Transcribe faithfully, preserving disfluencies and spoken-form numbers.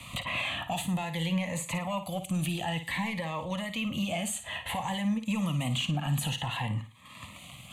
Offenbar gelinge es Terrorgruppen wie Al-Qaida oder dem I S, vor allem junge Menschen anzustacheln.